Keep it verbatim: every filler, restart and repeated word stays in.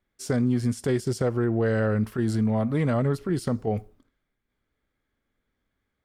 and using stasis everywhere and freezing water, you know, and it was pretty simple.